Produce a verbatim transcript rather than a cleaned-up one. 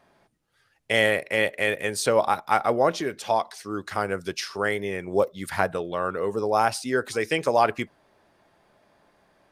And, and, and so I, I want you to talk through kind of the training and what you've had to learn over the last year, because I think a lot of people